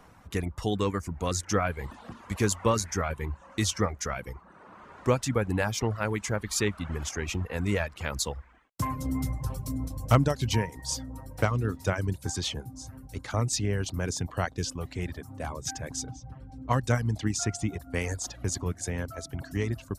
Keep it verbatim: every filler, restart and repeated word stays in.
getting pulled over for buzzed driving, because buzzed driving is drunk driving. Brought to you by the National Highway Traffic Safety Administration and the Ad Council. I'm Doctor James, founder of Diamond Physicians, a concierge medicine practice located in Dallas, Texas. Our Diamond three sixty Advanced Physical Exam has been created for